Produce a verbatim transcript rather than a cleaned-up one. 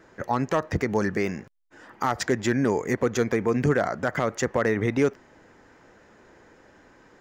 অন্তর থেকে বলবেন। আজকের জন্য এ পর্যন্তই বন্ধুরা, দেখা হচ্ছে পরের ভিডিও।